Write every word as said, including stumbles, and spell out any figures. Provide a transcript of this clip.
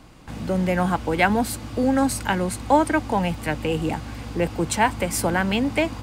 donde nos apoyamos unos a los otros con estrategia. ¿Lo escuchaste? Solamente